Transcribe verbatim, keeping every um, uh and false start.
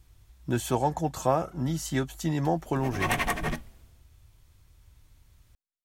ne se rencontra ni si obstinément prolongé.